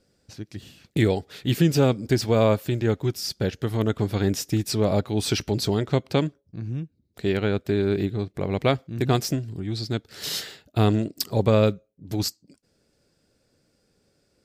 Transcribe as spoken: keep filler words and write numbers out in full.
Das ist wirklich... Ja, ich finde es, das war, finde ich, ein gutes Beispiel von einer Konferenz, die zwar auch große Sponsoren gehabt haben. Mhm. Karriere, Ego, bla bla bla, mhm. die ganzen, oder Usersnap. Ähm, aber wo es